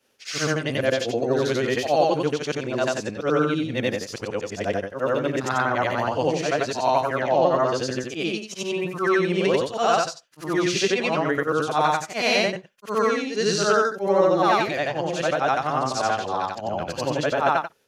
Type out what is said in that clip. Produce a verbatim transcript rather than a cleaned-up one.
Sherman and vegetable oils, which all the milk between us in thirty minutes with milk is like thirty minutes time. I got my whole ships off here. All our listeners, eighteen free meals plus free shipping on your first box and free dessert for life at homeship dot com slash locked on.